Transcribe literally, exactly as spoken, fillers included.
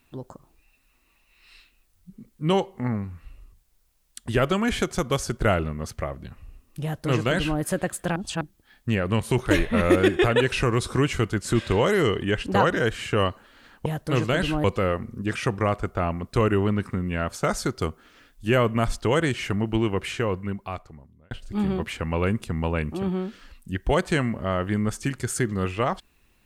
луку? Ну, я думаю, що це досить реально, насправді. Я теж ну, подумаю, це так страшно. Ні, ну, слухай, там, якщо розкручувати цю теорію, є ж теорія, да. що, я ну, знаєш, подумаю. от, якщо брати там теорію виникнення Всесвіту, є одна з теорій, що ми були взагалі одним атомом, знаєш, таким mm-hmm. взагалі маленьким-маленьким. Mm-hmm. І потім він настільки сильно зжав,